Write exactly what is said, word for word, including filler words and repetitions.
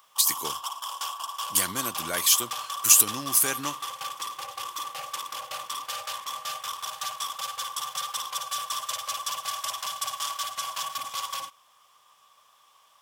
Μυστικό. Για μένα τουλάχιστον, που στο νου μου φέρνω